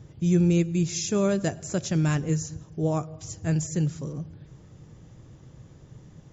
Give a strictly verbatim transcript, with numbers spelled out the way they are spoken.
you may be sure that such a man is warped and sinful.